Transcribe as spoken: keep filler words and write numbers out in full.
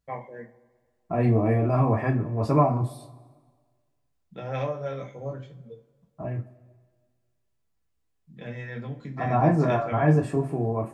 صعب أوي. ايوه ايوه، لا هو حلو، هو سبعة ونص. ده اه لا لا، حوار الفيلم ده. ايوه. يعني ده ممكن انا عايز ننزل انا افلام. عايز اشوفه.